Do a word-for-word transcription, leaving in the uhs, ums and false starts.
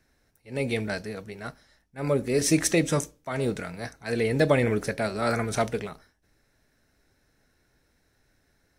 என்ன கேம்டா அது அப்படின்னா, நம்மளுக்கு சிக்ஸ் டைப்ஸ் ஆஃப் பானி ஊற்றுறாங்க. அதில் எந்த பானி நம்மளுக்கு செட் ஆகுதோ அதை நம்ம சாப்பிட்டுக்கலாம்.